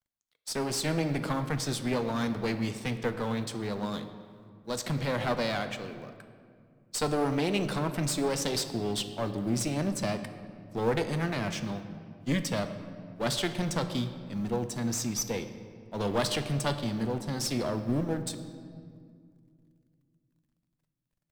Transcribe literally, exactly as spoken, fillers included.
So assuming the conferences realign the way we think they're going to realign, let's compare how they actually look. So the remaining Conference U S A schools are Louisiana Tech, Florida International, U T E P, Western Kentucky, and Middle Tennessee State, although Western Kentucky and Middle Tennessee are rumored to